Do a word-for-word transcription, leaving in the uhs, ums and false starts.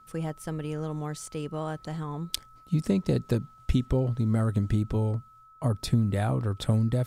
if we had somebody a little more stable at the helm. Do you think that the people, the American people, are tuned out or tone deaf